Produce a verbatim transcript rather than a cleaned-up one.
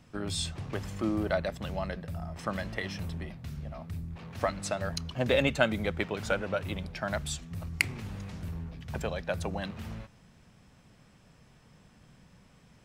With food, I definitely wanted uh, fermentation to be, you know, front and center. And anytime you can get people excited about eating turnips, I feel like that's a win.